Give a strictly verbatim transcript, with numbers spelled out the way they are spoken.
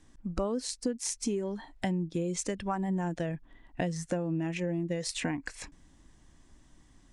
Both stood still and gazed at one another, as though measuring their strength.